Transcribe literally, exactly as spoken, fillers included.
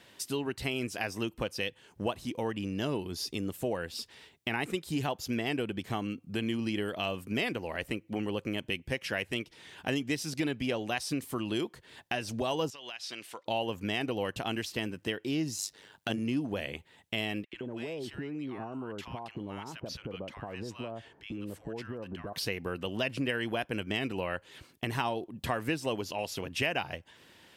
still retains, as Luke puts it, what he already knows in the Force. And I think he helps Mando to become the new leader of Mandalore. I think when we're looking at big picture, I think I think this is going to be a lesson for Luke as well as a lesson for all of Mandalore to understand that there is a new way. And in, in a way, way hearing the Armorer talk in the last episode about Tar Vizsla being the forger of the Darksaber, the legendary weapon of Mandalore, and how Tar Vizsla was also a Jedi.